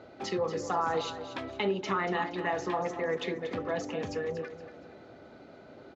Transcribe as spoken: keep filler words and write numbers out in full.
to a massage anytime after that, as long as they're a treatment for breast cancer. And